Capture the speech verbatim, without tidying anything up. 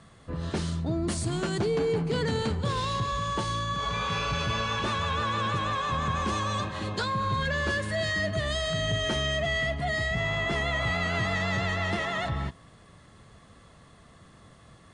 On se dit que le vent dans le ciel de l'été